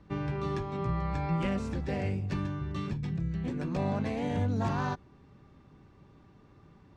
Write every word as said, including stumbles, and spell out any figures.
Yesterday, in the morning light.